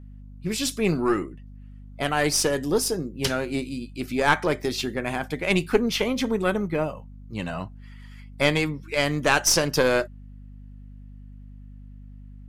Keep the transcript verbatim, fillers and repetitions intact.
He was just being rude. And I said, listen, you know, if you act like this, you're going to have to go. And he couldn't change, and we let him go, you know. And, it, and that sent a...